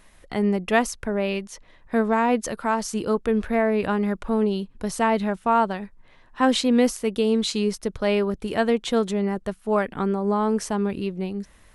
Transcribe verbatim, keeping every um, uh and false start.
and the dress parades, her rides across the open prairie on her pony beside her father, how she missed the games she used to play with the other children at the fort on the long summer evenings.